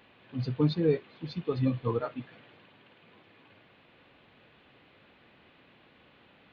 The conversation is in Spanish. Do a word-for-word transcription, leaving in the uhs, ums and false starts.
consecuencia de su situación geográfica.